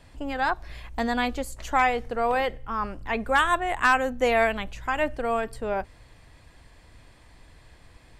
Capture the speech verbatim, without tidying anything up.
it up, and then I just try to throw it. Um, I grab it out of there and I try to throw it to a